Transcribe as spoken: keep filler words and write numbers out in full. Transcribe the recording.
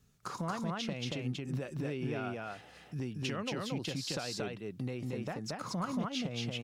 climate, climate change, change and the, the, the, uh, the, the journals, journals you just, you just cited, cited Nathan, Nathan, that's, that's climate change. change.